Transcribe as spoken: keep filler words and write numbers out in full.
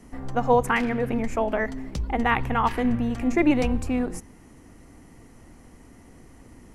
the whole time you're moving your shoulder, and that can often be contributing to